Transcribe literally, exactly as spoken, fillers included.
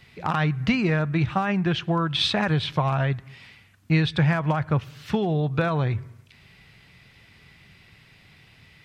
The idea behind this word satisfied is to have like a full belly.